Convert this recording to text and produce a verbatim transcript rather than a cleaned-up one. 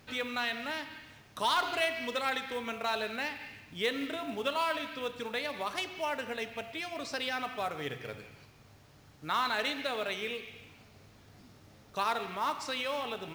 என்ன, கார்ப்பரேட் முதலாளித்துவம் என்றால் என்ன என்று முதலாளித்துவத்தினுடைய வகைப்பாடுகளை பற்றிய ஒரு சரியான பார்வை இருக்கிறது. நான் அறிந்த வரையில் கார்ல் மார்க்ஸையோ அல்லது